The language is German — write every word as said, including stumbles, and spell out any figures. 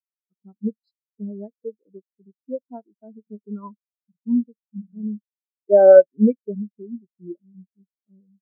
noch mit directed oder produziert hat, ich weiß es nicht genau, der Nick, der macht ja irgendwie eigentlich.